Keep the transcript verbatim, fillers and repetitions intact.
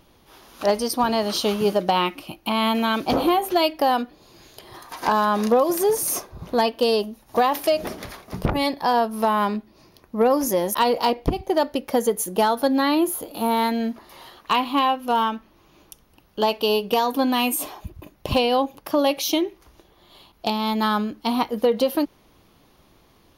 But I just wanted to show you the back. And um, it has like um, um, roses, like a graphic print of um, roses. I, I picked it up because it's galvanized, and I have um, like a galvanized pail collection, and um, I ha they're different.